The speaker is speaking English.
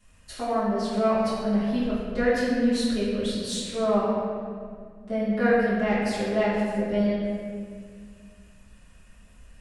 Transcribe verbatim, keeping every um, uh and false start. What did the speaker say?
Tom was dropped on a heap of dirty newspapers and straw. Then Gurky Baxter left the bin.